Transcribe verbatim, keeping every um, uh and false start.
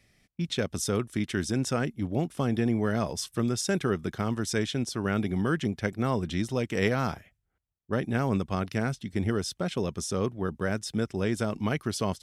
Each episode features insight you won't find anywhere else from the center of the conversation surrounding emerging technologies like A I. Right now in the podcast, you can hear a special episode where Brad Smith lays out Microsoft's